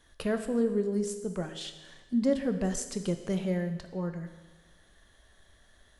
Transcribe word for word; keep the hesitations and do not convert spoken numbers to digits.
carefully released the brush, and did her best to get the hair into order.